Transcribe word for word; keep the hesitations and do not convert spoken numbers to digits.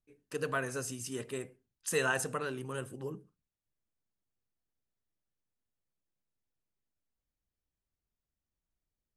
¿Qué te parece así si es que se da ese paralelismo en el fútbol?